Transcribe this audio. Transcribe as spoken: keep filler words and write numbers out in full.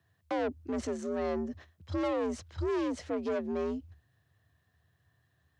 Oh, Missus Lynde, please, please forgive me.